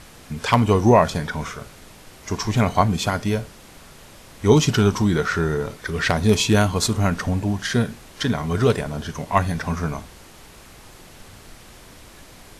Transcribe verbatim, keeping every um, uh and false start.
嗯，他们叫弱二线城市，就出现了环比下跌。尤其值得注意的是，这个陕西的西安和四川的成都这这两个热点的这种二线城市呢，